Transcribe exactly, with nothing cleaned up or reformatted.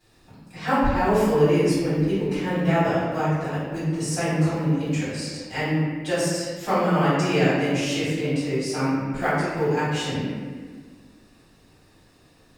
How powerful it is when people can gather like that with the same common interest and just from an idea then shift into some practical action.